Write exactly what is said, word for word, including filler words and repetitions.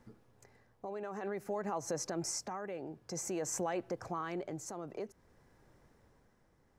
Well, we know Henry Ford Health System starting to see a slight decline in some of its